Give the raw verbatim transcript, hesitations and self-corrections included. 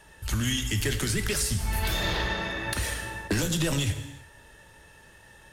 Pluie et quelques éclaircies. Lundi dernier,